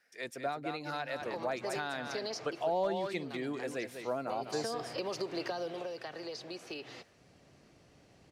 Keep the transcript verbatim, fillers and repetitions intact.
It's about, it's about getting hot at the right time, but all you can do as a front office. Hemos duplicado el número de carriles bici.